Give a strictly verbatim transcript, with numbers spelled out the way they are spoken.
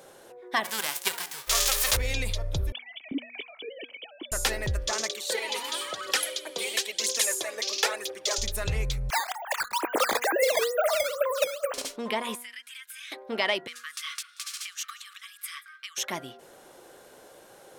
Arduraz jokatu. Zatzen eta tanak iselik Akirik iristen ezen lekutan ez pila pitzalik Garaiz erretiratzea, garaipen batza Eusko Jaurlaritza, Euskadi